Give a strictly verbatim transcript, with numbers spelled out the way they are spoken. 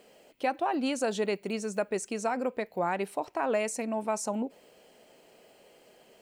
que atualiza as diretrizes da pesquisa agropecuária e fortalece a inovação no